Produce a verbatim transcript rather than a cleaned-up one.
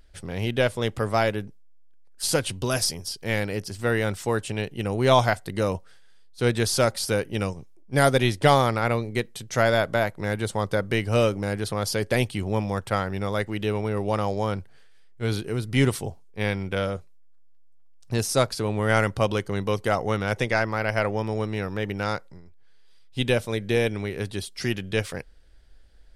Man, he definitely provided such blessings, and it's very unfortunate. You know, we all have to go. So it just sucks that, you know, now that he's gone, I don't get to try that back, man. I just want that big hug, man. I just want to say thank you one more time, you know, like we did when we were one-on-one. It was it was beautiful, and uh, it sucks when we're out in public and we both got women. I think I might have had a woman with me, or maybe not, and he definitely did, and we it just treated different.